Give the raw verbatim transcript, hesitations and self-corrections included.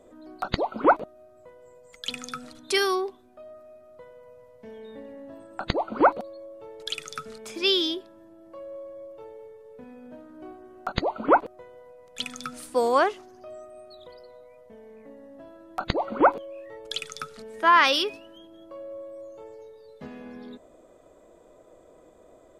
two, three, four, five,